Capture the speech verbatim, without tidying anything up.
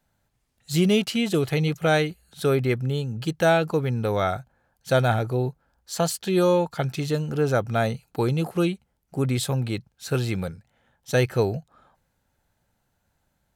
जिनैथि जौथायनिफ्राय जयदेवनि गीता ग'विंदआ जानो हागौ शास्त्रीय खान्थिजों रोजाबनाय बयनिख्रुइ गुदि संगीत सोरजिमोन जायखौ